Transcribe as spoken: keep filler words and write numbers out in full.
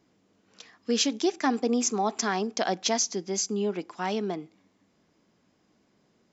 We should give companies more time to adjust to this new requirement.